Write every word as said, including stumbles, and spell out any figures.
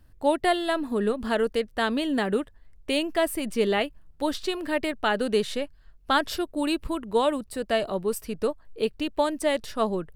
কোর্টাল্লাম হল ভারতের তামিলনাড়ুর তেঙ্কাসি জেলায় পশ্চিমঘাটের পাদদেশে পাঁচশো কুড়ি ফুট গড় উচ্চতায় অবস্থিত একটি পঞ্চায়েত শহর।